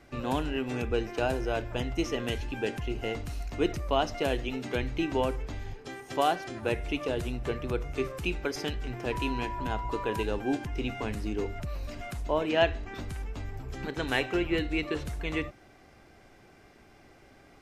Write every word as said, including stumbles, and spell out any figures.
Non removable चार हज़ार पैंतीस एम एच की बैटरी है with fast charging twenty watt fast battery charging twenty what fifty percent in thirty minute में आपको कर देगा वूक थ्री पॉइंट ज़ीरो। और यार मतलब माइक्रो यूएसबी है तो इसके जो